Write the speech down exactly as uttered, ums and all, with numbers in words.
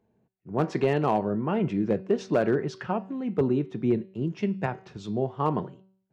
And once again, I'll remind you that this letter is commonly believed to be an ancient baptismal homily.